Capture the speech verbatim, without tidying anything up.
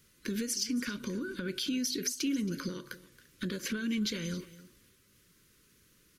The visiting couple are accused of stealing the clock and are thrown in jail.